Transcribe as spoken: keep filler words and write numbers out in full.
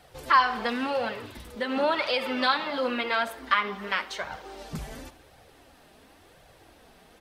Have the moon. The moon is non-luminous and natural.